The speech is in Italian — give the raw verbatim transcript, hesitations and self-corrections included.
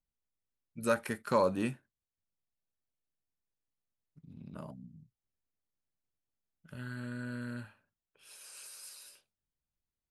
Zack e Cody? No. Eh,